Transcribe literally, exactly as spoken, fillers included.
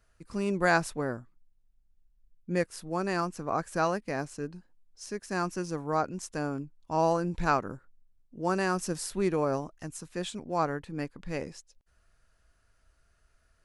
To clean brassware, mix one ounce of oxalic acid, six ounces of rotten stone, all in powder, one ounce of sweet oil, and sufficient water to make a paste.